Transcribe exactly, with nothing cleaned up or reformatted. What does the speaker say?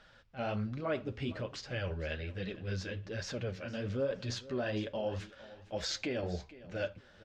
um, like the Peacock's Tail, really, that it was a, a sort of an overt display of of skill that